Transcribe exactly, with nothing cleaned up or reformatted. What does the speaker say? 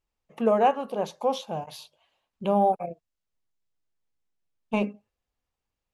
Explorar otras cosas. No, eh